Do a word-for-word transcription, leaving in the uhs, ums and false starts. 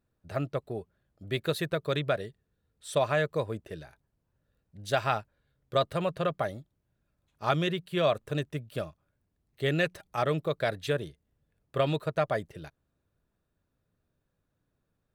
ସିଦ୍ଧାନ୍ତକୁ ବିକଶିତ କରିବାରେ ସହାୟକ ହୋଇଥିଲା, ଯାହା ପ୍ରଥମ ଥର ପାଇଁ ଆମେରିକୀୟ ଅର୍ଥନୀତିଜ୍ଞ କେନେଥ୍ ଆରୋଙ୍କ କାର୍ଯ୍ୟରେ ପ୍ରମୁଖତା ପାଇଥିଲା ।